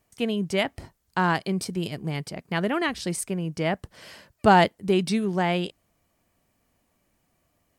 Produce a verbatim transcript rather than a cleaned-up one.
skinny dip uh, into the Atlantic. Now, they don't actually skinny dip, but they do lay